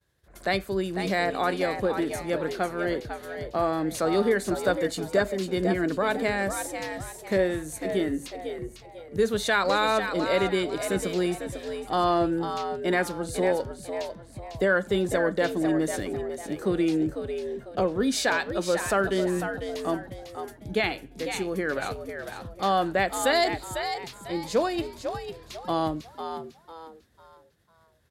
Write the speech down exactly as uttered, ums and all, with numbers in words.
Thankfully, we had audio equipment to be able to cover it. Um, so you'll hear some stuff that you definitely didn't hear in the broadcast. Because, again, this was shot live and edited extensively. Um, and as a result, there are things that were definitely missing, including a reshot of a certain um, gang that you will hear about. Um, that said, enjoy. Um,